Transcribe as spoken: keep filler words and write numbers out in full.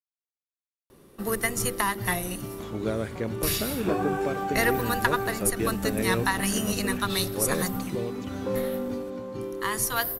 Butan si tatay. Jugadas que han pasado y la comparten. Pero pumunta ka pa rin sa puntod niya para hingiin ang kamay ko sa kanya. Aso at